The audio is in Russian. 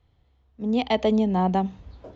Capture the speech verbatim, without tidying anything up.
мне это не надо